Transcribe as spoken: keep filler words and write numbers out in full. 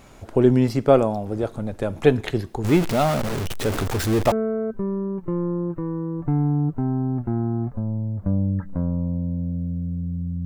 Pour les municipales, on va dire qu'on était en pleine crise Covid, hein, celle que possédait par...